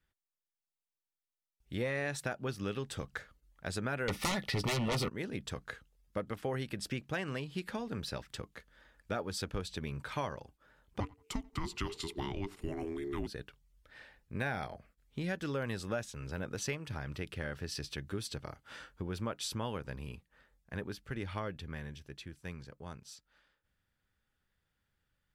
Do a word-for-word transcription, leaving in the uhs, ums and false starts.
Yes, that was little Took. As a matter of fact, his name wasn't really Took, but before he could speak plainly, he called himself Took. That was supposed to mean Carl, but Took does just as well if one only knows it. Now, he had to learn his lessons and at the same time take care of his sister Gustava, who was much smaller than he, and it was pretty hard to manage the two things at once.